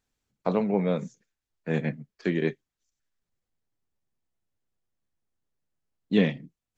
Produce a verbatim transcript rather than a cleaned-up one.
가정 보면 네, 되게 예.